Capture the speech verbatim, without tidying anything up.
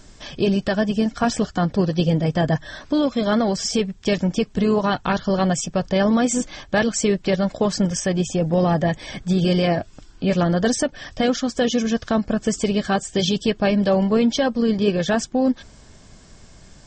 элитага деген каршылыктан тууду дегенди айтады. Бул окуйганы осы себептердин тек бирөө аркылуу гана сипаттай алмайсыз, барлык себептердин косундусу десе болот дегеле Ерлан Ыдырысов. Таяу Шығыста жүрүп жаткан процесстерге катысты жеке пайымдауым боюнча бул элдеги жас буун